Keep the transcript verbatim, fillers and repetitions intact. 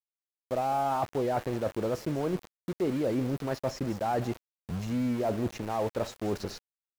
para apoiar a candidatura da Simone, que teria aí muito mais facilidade de aglutinar outras forças